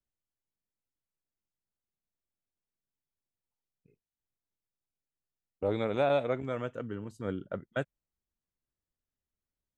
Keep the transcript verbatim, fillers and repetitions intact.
راجنر، لا لا، راجنر مات قبل الموسم ال... قبل- مات.